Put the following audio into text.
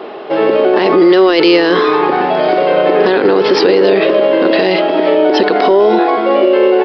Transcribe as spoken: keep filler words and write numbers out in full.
I have no idea. I don't know what this way either. Okay. It's like a pole.